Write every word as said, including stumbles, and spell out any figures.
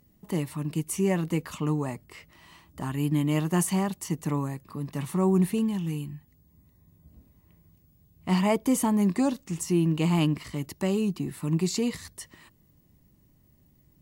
von Gezierde klueg, darinnen er das Herze trug und der Frauen Fingerlein. Er hätte es an den Gürtel ziehen gehängt, beide von Geschicht,